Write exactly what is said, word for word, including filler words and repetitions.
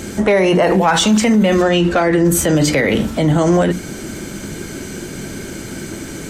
Buried at Washington Memory Gardens Cemetery in Homewood.